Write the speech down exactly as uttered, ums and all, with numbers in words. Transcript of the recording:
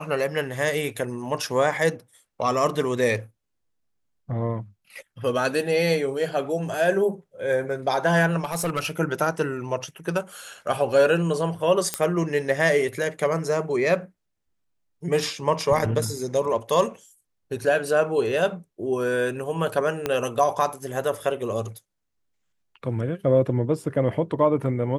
احنا لعبنا النهائي كان ماتش واحد وعلى ارض الوداد. اه. فبعدين ايه يوميها جم قالوا آه، من بعدها يعني لما حصل المشاكل بتاعه الماتشات وكده، راحوا غيرين النظام خالص، خلوا ان النهائي يتلعب كمان ذهاب واياب، مش ماتش واحد بس مم. زي دوري الابطال، يتلعب ذهاب واياب، وان هم كمان رجعوا قاعده الهدف خارج الارض. طب ما ليه بقى؟ طب ما بس كانوا يحطوا قاعدة ان